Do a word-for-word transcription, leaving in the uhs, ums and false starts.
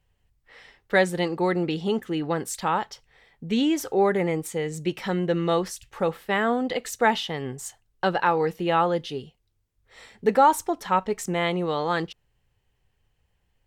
President Gordon B. Hinckley once taught, "These ordinances become the most profound expressions of our theology." The Gospel Topics Manual on